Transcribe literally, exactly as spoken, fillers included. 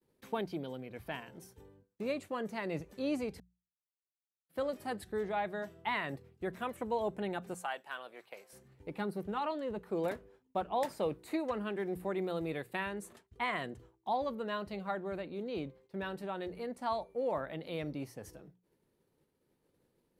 twenty millimeter fans. The H one ten is easy to Phillips head screwdriver, and you're comfortable opening up the side panel of your case. It comes with not only the cooler, but also two one hundred forty millimeter fans and all of the mounting hardware that you need to mount it on an Intel or an A M D system.